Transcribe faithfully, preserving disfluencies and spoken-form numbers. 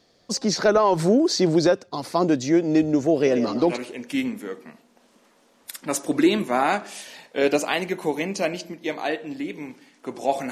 Ce qui serait là en vous si vous êtes enfant de Dieu, né de nouveau réellement. Donc, dadurch entgegenwirken. Das Problem war, dass einige Korinther nicht mit ihrem alten Leben gebrochen